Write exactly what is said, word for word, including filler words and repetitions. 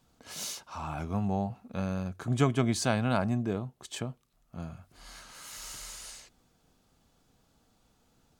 아, 이건 뭐 에, 긍정적인 사인은 아닌데요. 그렇죠? 에.